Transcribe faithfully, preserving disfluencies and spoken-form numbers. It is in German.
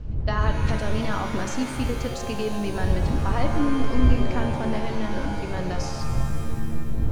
Da hat Katharina auch massiv viele Tipps gegeben, wie man mit dem Verhalten umgehen kann von der Hündin und wie man das